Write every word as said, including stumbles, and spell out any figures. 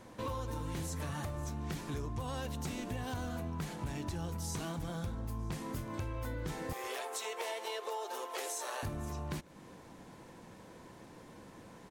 Буду искать, любовь тебя найдет сама. Я тебя не буду писать.